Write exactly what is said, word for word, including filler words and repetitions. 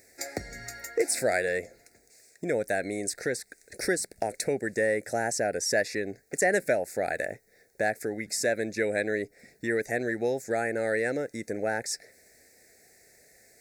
It's Friday. You know what that means. Crisp, crisp October day, class out of session. It's N F L Friday. Back for week seven, Joe Henry here with Henry Wolf, Ryan Ariema, Ethan Wax.